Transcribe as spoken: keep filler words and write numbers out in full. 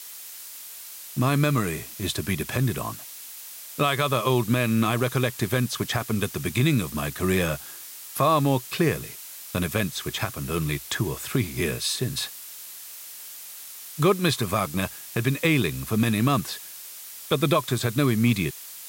My memory is to be depended on. Like other old men, I recollect events which happened at the beginning of my career far more clearly than events which happened only two or three years since. Good Mister Wagner had been ailing for many months, but the doctors had no immediate